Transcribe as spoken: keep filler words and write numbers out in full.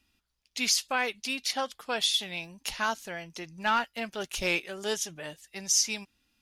Despite detailed questioning, Catherine did not implicate Elizabeth in Seymour's